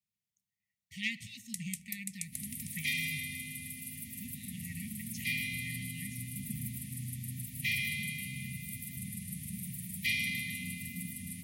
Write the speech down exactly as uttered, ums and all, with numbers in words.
ถ่ายทอดสดเหตุการณ์จากท้องสนามฟุตบอลเลยนะเป็นฉาก